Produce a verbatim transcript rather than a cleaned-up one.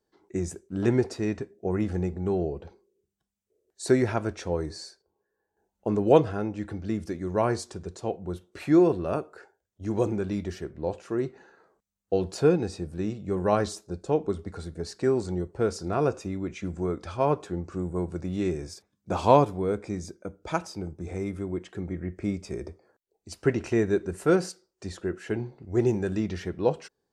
is limited or even ignored. So you have a choice. On the one hand, you can believe that your rise to the top was pure luck, you won the leadership lottery. Alternatively, your rise to the top was because of your skills and your personality, which you've worked hard to improve over the years. The hard work is a pattern of behaviour which can be repeated. It's pretty clear that the first description, winning the leadership lottery,